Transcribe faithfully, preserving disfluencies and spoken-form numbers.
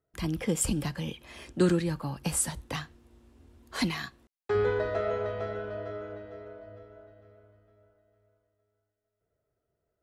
단 그 생각을 누르려고 애썼다. 허나